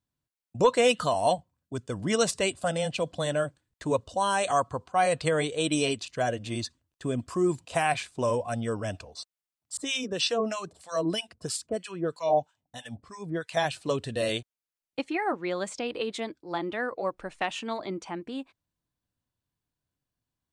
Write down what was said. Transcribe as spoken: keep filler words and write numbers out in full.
Book a call with the Real Estate Financial Planner to apply our proprietary eighty-eight strategies to improve cash flow on your rentals. See the show notes for a link to schedule your call and improve your cash flow today. If you're a real estate agent, lender, or professional in Tempe,